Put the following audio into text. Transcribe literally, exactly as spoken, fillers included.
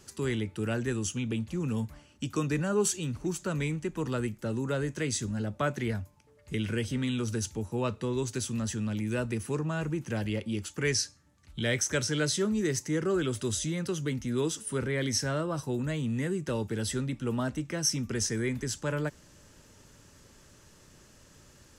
electoral de dos mil veintiuno y condenados injustamente por la dictadura de traición a la patria. El régimen los despojó a todos de su nacionalidad de forma arbitraria y exprés. La excarcelación y destierro de los doscientos veintidós fue realizada bajo una inédita operación diplomática sin precedentes para la